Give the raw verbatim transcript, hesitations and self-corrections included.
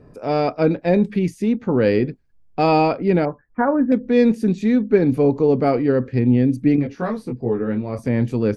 uh, an N P C parade. Uh, you know, how has it been since you've been vocal about your opinions, being a Trump supporter in Los Angeles?